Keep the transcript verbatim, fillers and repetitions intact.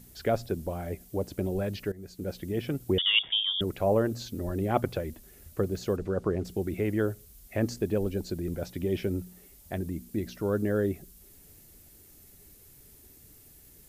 disgusted by what's been alleged during this investigation. We have no tolerance nor any appetite for this sort of reprehensible behavior, hence the diligence of the investigation and the, the extraordinary